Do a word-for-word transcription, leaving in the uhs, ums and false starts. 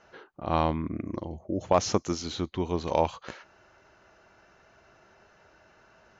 ähm, Hochwasser, das ist ja durchaus auch